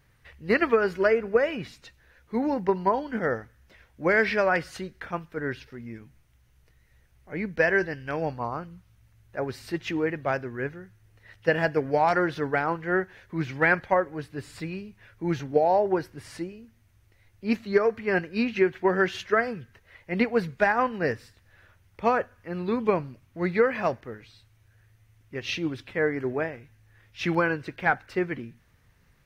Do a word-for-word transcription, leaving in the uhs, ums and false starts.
Nineveh is laid waste. Who will bemoan her? Where shall I seek comforters for you? Are you better than Noaman, that was situated by the river, that had the waters around her, whose rampart was the sea, whose wall was the sea? Ethiopia and Egypt were her strength, and it was boundless. Put and Lubim were your helpers. Yet she was carried away. She went into captivity.